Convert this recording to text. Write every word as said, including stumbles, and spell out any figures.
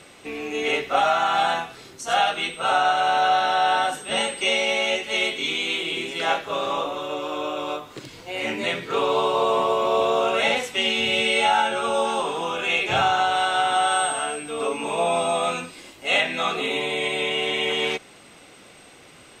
Des pas, sabi pas, perché te disiaco, en templo espialo regando mon, en non